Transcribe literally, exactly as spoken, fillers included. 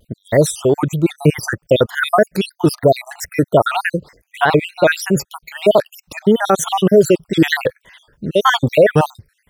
मैं सोच भी नहीं सकता था कि उस गाइडेंस के कारण ड्राइविंग लाइसेंस प्रक्रिया इतनी आसान हो सकती है। मेरा भाई